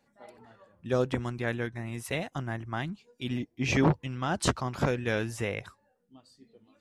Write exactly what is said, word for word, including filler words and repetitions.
Lors du mondial organisé en Allemagne, il joue un match contre le Zaïre.